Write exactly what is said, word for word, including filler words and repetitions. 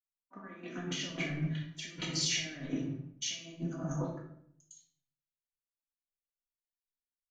operate on children through his charity, Chain of Hope.